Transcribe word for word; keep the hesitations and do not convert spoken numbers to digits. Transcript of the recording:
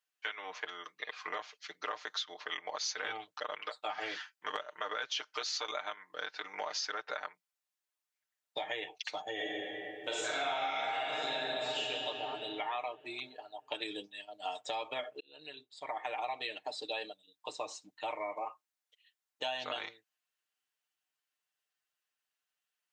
وفي الجراف في الجرافيكس وفي المؤثرات والكلام ده. صحيح. ما بقتش القصه الاهم، بقت المؤثرات اهم. صحيح صحيح. بس انا طبعا العربي انا قليل اني انا اتابع، لان بصراحه العربي انا احس دائما القصص مكرره دائما. صحيح.